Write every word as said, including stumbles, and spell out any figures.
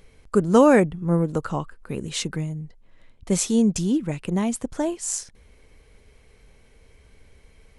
"Good Lord," murmured Lecoq, greatly chagrined. "Does he indeed recognize the place?"